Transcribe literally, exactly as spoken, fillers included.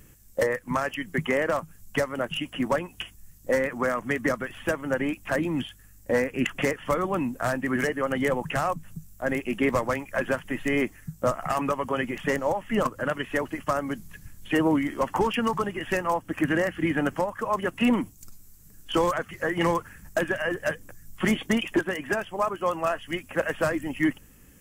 uh, Majid Beguera giving a cheeky wink, uh, where maybe about seven or eight times uh, he's kept fouling, and he was ready on a yellow card, and he, he gave a wink as if to say, I'm never going to get sent off here. And every Celtic fan would say, well, you, of course you're not going to get sent off because the referee's in the pocket of your team. So, if uh, you know, is it, uh, uh, free speech, does it exist? Well, I was on last week criticising Hugh